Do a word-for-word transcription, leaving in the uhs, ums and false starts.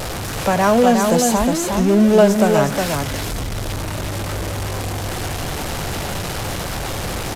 Paraules, Paraules de sang, de sang i ungles de gat.